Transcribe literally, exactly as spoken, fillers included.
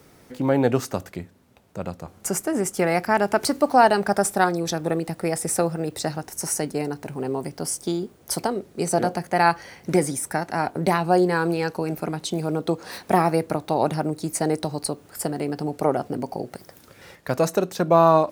Jaký mají nedostatky ta data? Co jste zjistili? Jaká data? Předpokládám, katastrální úřad bude mít takový asi souhrnný přehled, co se děje na trhu nemovitostí. Co tam je za data, která jde získat a dávají nám nějakou informační hodnotu právě pro to odhadnutí ceny toho, co chceme, dejme tomu, prodat nebo koupit? Katastr třeba